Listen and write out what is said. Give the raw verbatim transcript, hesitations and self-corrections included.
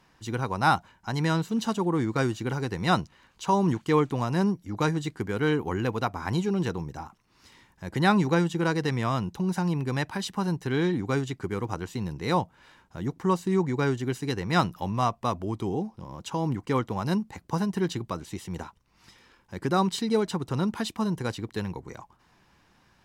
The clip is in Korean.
휴직을 하거나 아니면 순차적으로 육아휴직을 하게 되면 처음 육 개월 동안은 육아휴직 급여를 원래보다 많이 주는 제도입니다. 그냥 육아휴직을 하게 되면 통상임금의 팔십 퍼센트를 육아휴직 급여로 받을 수 있는데요. 육 플러스 육 육아휴직을 쓰게 되면 엄마 아빠 모두 처음 육 개월 동안은 백 퍼센트를 지급받을 수 있습니다. 그 다음 칠 개월 차부터는 팔십 퍼센트가 지급되는 거고요.